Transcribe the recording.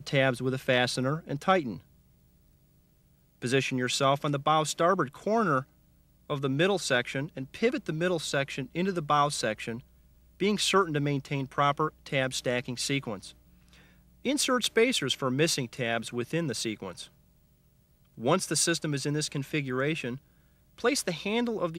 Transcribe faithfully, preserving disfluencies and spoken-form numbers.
tabs with a fastener and tighten. Position yourself on the bow starboard corner of the middle section and pivot the middle section into the bow section, being certain to maintain proper tab stacking sequence. Insert spacers for missing tabs within the sequence. Once the system is in this configuration, place the handle of the